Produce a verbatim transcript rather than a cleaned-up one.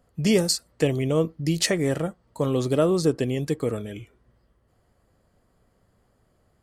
Díaz terminó dicha guerra con los grados de teniente coronel.